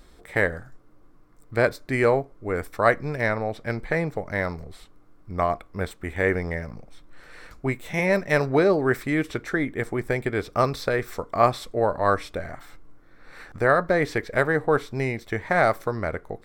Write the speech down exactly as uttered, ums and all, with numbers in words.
Care. Vets deal with frightened animals and painful animals, not misbehaving animals. We can and will refuse to treat if we think it is unsafe for us or our staff. There are basics every horse needs to have for medical